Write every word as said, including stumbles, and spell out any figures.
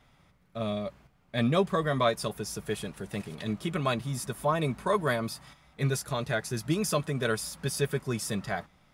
Uh, and no program by itself is sufficient for thinking. And keep in mind, he's defining programs in this context as being something that are specifically syntactic.